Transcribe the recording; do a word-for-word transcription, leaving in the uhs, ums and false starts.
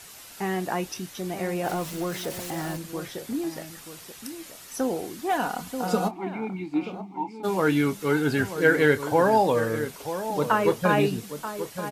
and I teach in the area of worship and worship music. So yeah. So um, are you a musician also? Are you, or is your area choral or what? What kind of music?